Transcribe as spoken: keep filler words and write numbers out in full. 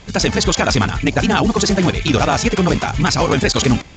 Ofertas en frescos cada semana. Nectarina a uno con sesenta y nueve y dorada a siete con noventa. Más ahorro en frescos que nunca.